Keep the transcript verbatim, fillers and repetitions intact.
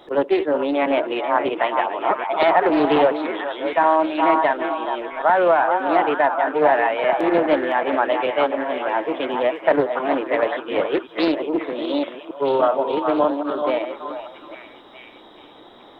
ဘယ်လိုတိဆိုနည်းနဲ့နေထားလေးတိုင်းကြပါတော့အဲအဲ့လိုမျိုးလေးတော့ရှိတယ်တောင်းနေတဲ့ကြံနေတယ်ဘာလို့ကနေရာဒေတာပြန်ပြရတာရဲ့ဒီလိုတဲ့နေရာလေးမှာလည်းတည်တဲ့နေရာသူချင်းလေးရဲ့ဆက်လို့ဆောင်နေတယ်ပဲရှိသေးတယ်ဒီအခုဆိုရင်ဟိုဟိုဒီမောင်းနေတဲ့